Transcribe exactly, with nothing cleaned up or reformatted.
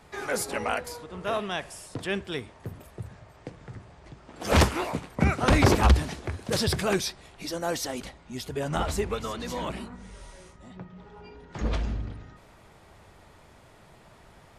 Mister Max. Put them down, Max. Gently. Please, Captain. This is Klaus. He's on our side. Used to be a Nazi, but not anymore.